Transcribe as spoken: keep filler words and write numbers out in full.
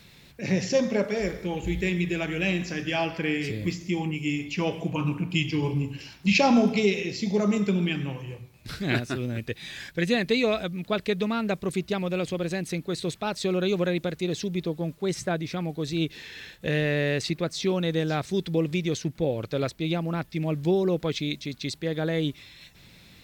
È sempre aperto sui temi della violenza e di altre sì. questioni che ci occupano tutti i giorni. Diciamo che sicuramente non mi annoio. Assolutamente. Presidente, io eh, qualche domanda, approfittiamo della sua presenza in questo spazio. Allora io vorrei ripartire subito con questa, diciamo così, eh, situazione della Football Video Support. La spieghiamo un attimo al volo, poi ci, ci, ci spiega lei